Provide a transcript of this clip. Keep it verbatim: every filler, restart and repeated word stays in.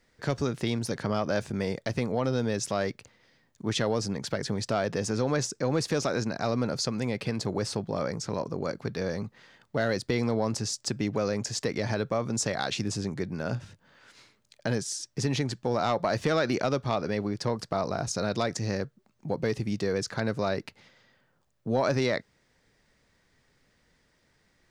A couple of themes that come out there for me. I think one of them is like, which I wasn't expecting when we started this, there's almost, it almost feels like there's an element of something akin to whistleblowing to a lot of the work we're doing, where it's being the one to to be willing to stick your head above and say, actually, this isn't good enough. And it's it's interesting to pull that out. But I feel like the other part that maybe we've talked about less, and I'd like to hear what both of you do, is kind of like, what are the